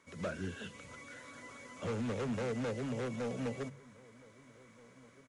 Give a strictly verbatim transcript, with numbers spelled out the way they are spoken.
tebal. Om om om om om om om.